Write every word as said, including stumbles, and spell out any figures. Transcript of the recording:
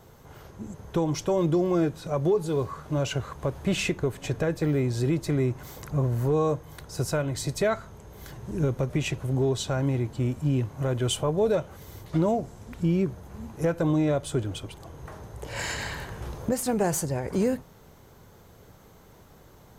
том, что он думает об отзывах наших подписчиков, читателей, зрителей в социальных сетях, подписчиков «Голоса Америки» и «Радио Свобода». Ну, и это мы и обсудим, собственно. Mister Ambassador, you